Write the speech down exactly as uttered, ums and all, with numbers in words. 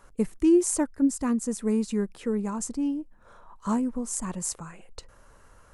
If these circumstances raise your curiosity, I will satisfy it.